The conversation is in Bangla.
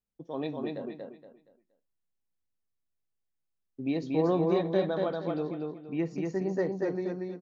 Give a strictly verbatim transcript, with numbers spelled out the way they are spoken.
অনেক বেটার। বিএস ফোর অব্দি একটা ব্যাপার ছিল, বিএস সিক্স এ কিন্তু অ্যাকচুয়ালি